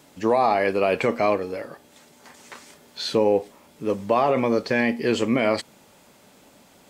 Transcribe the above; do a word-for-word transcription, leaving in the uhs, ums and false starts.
dry that I took out of there. So the bottom of the tank is a mess.